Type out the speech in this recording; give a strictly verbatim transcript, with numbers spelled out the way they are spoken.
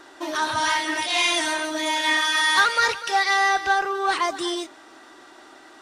أمرك بروح عديد